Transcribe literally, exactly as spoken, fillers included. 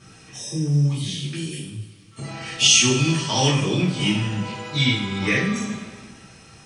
呼一鸣，雄豪龙吟一言入。